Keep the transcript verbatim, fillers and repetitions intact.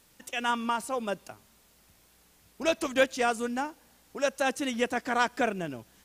ጤናማ ሰው መጣ ሁለት ወፍዶች ያዙና ሁለታችን እየተከራከርን ነው